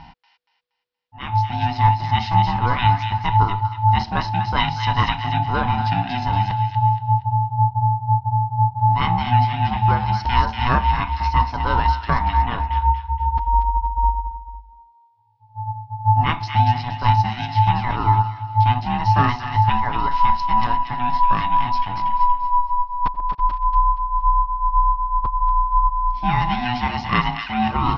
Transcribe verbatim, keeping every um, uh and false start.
Once the user finishes arranging the book, this must be placed so that it can be read to easily. Then the user can run the scale output to set the lowest tracking note. Next, the user places each fingeroo, changing the size of the fingeroo affects the note produced by the instrument. Here the user has added three roots.